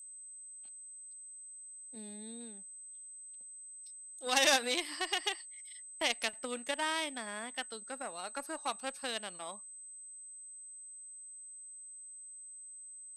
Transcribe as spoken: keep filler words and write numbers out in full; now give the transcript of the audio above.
อืม ไว้แบบนี้ แต่การ์ตูนก็ได้นะ การ์ตูนก็แบบว่า ก็เพื่อความเพลิดเพลินอะเนาะ